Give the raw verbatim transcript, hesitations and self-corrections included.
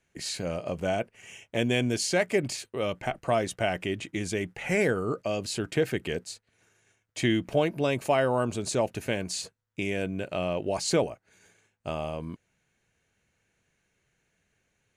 uh, of that. And then the second uh, pa- prize package is a pair of certificates to Point Blank Firearms and Self-Defense in uh, Wasilla. Um,